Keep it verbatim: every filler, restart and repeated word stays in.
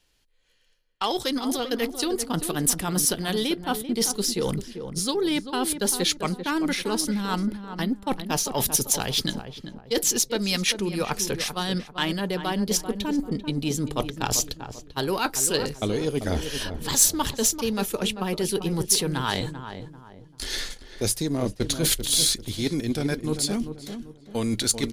Auch in unserer Redaktionskonferenz kam es zu einer lebhaften Diskussion. So lebhaft, dass wir spontan beschlossen haben, einen Podcast aufzuzeichnen. Jetzt ist bei mir im Studio Axel Schwalm, einer der beiden Diskutanten in diesem Podcast. Hallo Axel. Hallo Erika. Was macht das Thema für euch beide so emotional? Das Thema betrifft jeden Internetnutzer und es gibt